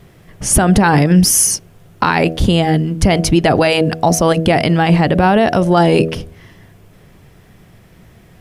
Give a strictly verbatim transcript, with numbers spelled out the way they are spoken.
sometimes I can tend to be that way and also like get in my head about it of like,